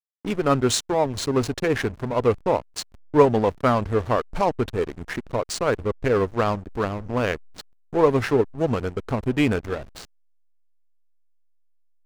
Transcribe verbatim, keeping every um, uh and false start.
Even under strong solicitation from other thoughts, Romola found her heart palpitating if she caught sight of a pair of round brown legs, or of a short woman in the contadina dress.